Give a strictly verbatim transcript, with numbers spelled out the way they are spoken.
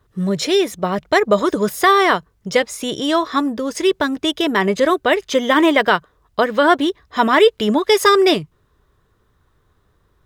मुझे इस बात पर बहुत गुस्सा आया जब सी ई ओ हम दूसरी पंक्ति के मैनेजरों पर चिल्लाने लगा और वह भी हमारी टीमों के सामने।